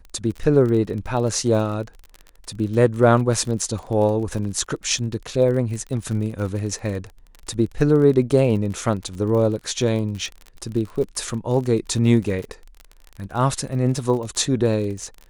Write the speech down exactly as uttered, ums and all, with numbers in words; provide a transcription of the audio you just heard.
to be pilloried in Palace Yard, to be led round Westminster Hall with an inscription declaring his infamy over his head, to be pilloried again in front of the Royal Exchange, to be whipped from Aldgate to Newgate, and after an interval of two days,